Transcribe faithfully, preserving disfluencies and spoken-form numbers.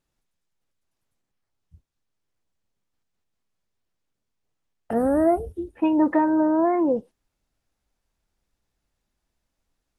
เอ้ยเพลงเดียวกันเลย